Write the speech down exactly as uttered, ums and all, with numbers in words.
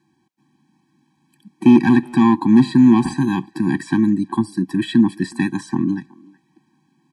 The Electoral Commission was set up to examine the constitution of the State Assembly.